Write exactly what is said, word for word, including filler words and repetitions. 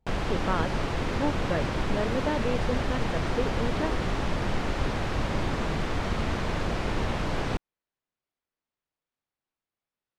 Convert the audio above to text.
के पास धूपगढ़ नर्मदा बेसिन का सबसे ऊंचा